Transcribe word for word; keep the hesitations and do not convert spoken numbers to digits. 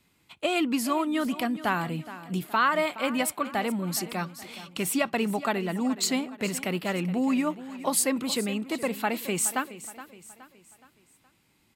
È il bisogno di cantare, di fare e di ascoltare musica, che sia per invocare la luce, per scaricare il buio o semplicemente per fare festa.